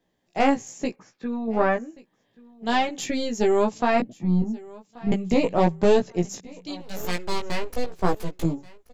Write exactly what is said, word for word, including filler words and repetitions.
S six two one nine three zero five three and date of birth is fifteen December nineteen forty-two.